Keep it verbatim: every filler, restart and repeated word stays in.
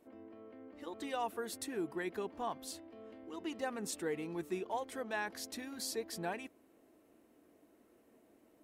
Hilti offers two Graco pumps. We'll be demonstrating with the Ultramax two six ninety.